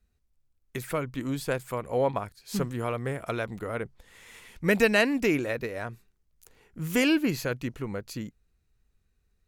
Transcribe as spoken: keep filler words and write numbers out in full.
et folk bliver udsat for en overmagt, som mm. vi holder med og lader dem gøre det. Men den anden del af det er, vil vi så diplomati?